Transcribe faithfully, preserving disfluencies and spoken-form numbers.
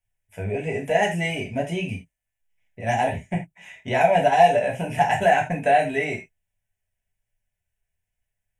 فبيقول لي انت قاعد ليه ما تيجي. يعني عارف يا عم تعالى تعالى يا عم انت قاعد ليه.